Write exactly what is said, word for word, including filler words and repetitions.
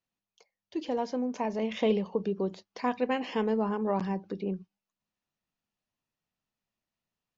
تو کلاسمون فضای خیلی خوبی بود. تقریبا همه با هم راحت بودیم.